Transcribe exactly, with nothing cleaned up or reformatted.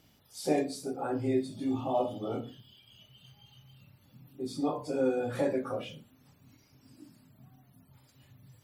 sense that I'm here to do hard work. It's not uh, cheder kosher.